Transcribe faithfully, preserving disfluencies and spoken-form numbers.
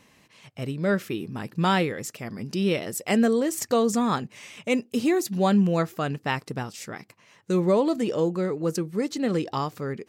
Eddie Murphy, Mike Myers, Cameron Diaz, and the list goes on. And here's one more fun fact about Shrek. The role of the ogre was originally offered